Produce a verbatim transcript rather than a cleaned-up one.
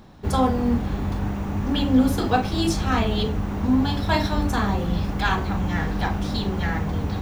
จนมินรู้สึกว่าพี่ชัยไม่ค่อยเข้าใจการทำงานกับทีมงานมิน